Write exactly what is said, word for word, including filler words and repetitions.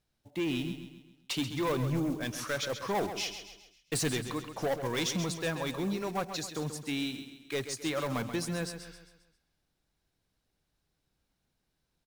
they take your new and fresh approach? Is it a good cooperation with them? Or are you going, you know what, just don't stay, get, stay out of my business?